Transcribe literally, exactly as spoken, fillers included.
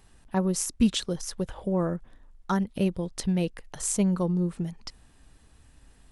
I was speechless with horror, unable to make a single movement.